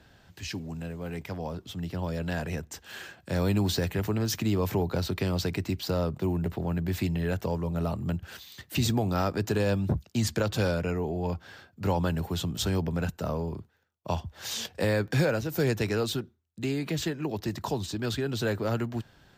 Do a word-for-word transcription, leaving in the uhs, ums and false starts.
personer, vad det kan vara som ni kan ha i er närhet. Och är ni osäkra får ni väl skriva och fråga, så kan jag säkert tipsa beroende på var ni befinner er i detta avlånga land. Men det finns ju många vet du, inspiratörer och bra människor som, som jobbar med detta och ja, höra sig för helt enkelt. Alltså, det är kanske låter lite konstigt, men jag skulle ändå säga, hade du bott